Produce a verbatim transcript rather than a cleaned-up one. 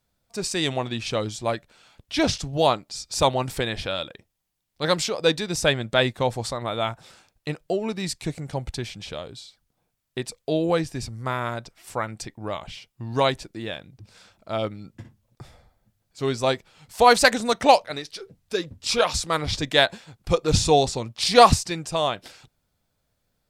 to see in one of these shows, like, just once someone finish early. Like, I'm sure they do the same in Bake Off or something like that. In all of these cooking competition shows, it's always this mad, frantic rush right at the end. Um, it's always like, five seconds on the clock, and it's just, they just managed to get put the sauce on just in time.